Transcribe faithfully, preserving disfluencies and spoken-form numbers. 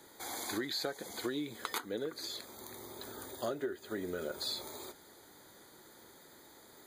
Three second, three minutes, under three minutes.